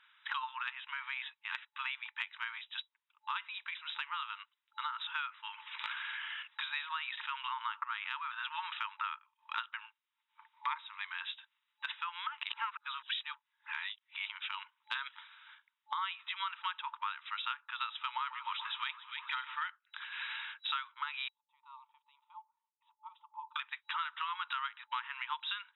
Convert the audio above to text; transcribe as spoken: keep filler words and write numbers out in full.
told that his movies, I believe he picks movies just, I think he picks them to stay relevant, and that's hurtful, because his latest films aren't that great. However, there's one film that has been massively missed. The film Monkey Town, because obviously a game film. Um, I, do you mind if I talk about it for a sec? Because that's the film I rewatched this week. We can go for it. So, Maggie, twenty fifteen film, is a post-apocalyptic kind of drama directed by Henry Hobson.